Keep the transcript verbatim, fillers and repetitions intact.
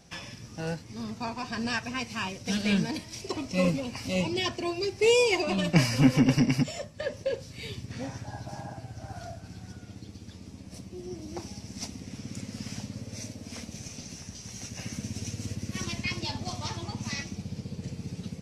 เออพอเขาหันหน้าไปให้ถ่ายเต็มๆนั่นหันหน้าตรงไม่พี่